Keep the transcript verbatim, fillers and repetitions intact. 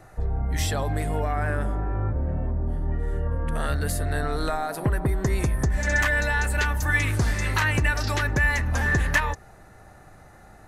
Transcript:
You showed me who I am. Done listening to lies, I wanna be me. Realizing I'm free, I ain't never going back.